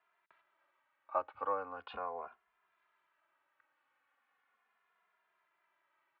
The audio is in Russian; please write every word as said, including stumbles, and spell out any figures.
Открой начало.